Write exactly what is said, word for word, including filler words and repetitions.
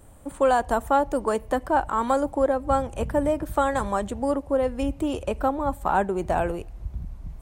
ފުޅާ ތަފާތު ގޮތްތަކަށް ޢަމަލުކުރައްވަން އެކަލޭގެފާނަށް މަޖުބޫރު ކުރެއްވީތީ އެކަމާ ފާޑު ވިދާޅުވި